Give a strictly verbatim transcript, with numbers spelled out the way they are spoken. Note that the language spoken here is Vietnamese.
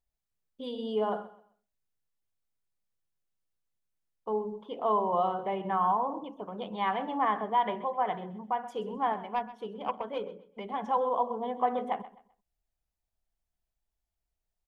thì ừ, thì ở đấy nó nhịp sống nó nhẹ nhàng ấy, nhưng mà thật ra đấy không phải là điểm tham quan chính, mà nếu mà chính thì ông có thể đến Hàng Châu, ông có coi nhập trận.